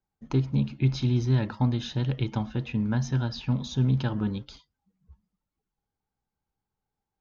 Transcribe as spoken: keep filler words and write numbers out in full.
Cette technique utilisée à grande échelle est en fait une macération semi-carbonique.